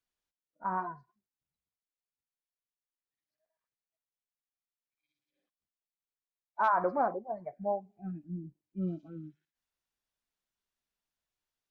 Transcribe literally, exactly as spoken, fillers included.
À, à đúng rồi, đúng rồi, nhập môn. Ừ, ừ, ừ, ừ.